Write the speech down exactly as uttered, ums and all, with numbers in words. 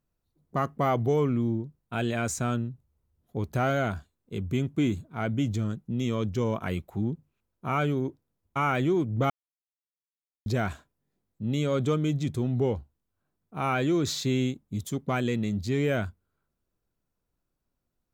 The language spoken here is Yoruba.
Pápá bọ́ọ̀lù Alassane Ouattara Ebimpe Abidjan ní ọjọ́ Àìkú. A yóò gbá ìjà ní ọjọ́ méjì tó ń bọ̀. A yóò ṣe ìtúpalẹ̀ Nàìjíríà